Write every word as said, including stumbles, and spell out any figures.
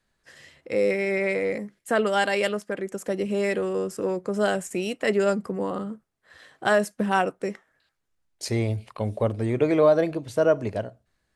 eh, saludar ahí a los perritos callejeros o cosas así, te ayudan como a, a despejarte. Sí, concuerdo. Yo creo que lo voy a tener que empezar a aplicar.